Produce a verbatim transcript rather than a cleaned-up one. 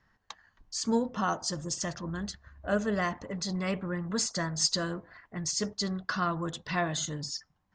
Small parts of the settlement overlap into neighbouring Wistandstow and Sibdin Carwood parishes.